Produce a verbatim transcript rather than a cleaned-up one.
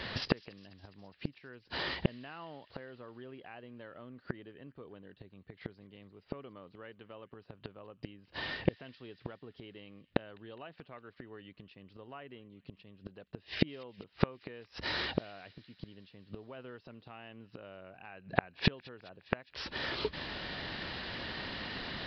stick and, and have more features. And now players are really adding their own creative input when they're taking pictures in games with photo modes, right? Developers have developed these. Essentially, it's replicating uh, real-life photography where you can change the lighting, you can change the depth of field, the focus. Uh, I think you can even change the weather sometimes, uh, add, add filters, add effects.